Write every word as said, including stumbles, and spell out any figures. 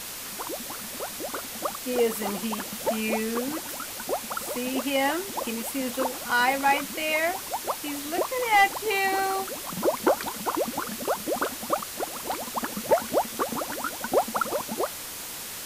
Isn't he cute? See him? Can you see his little eye right there? He's looking at you.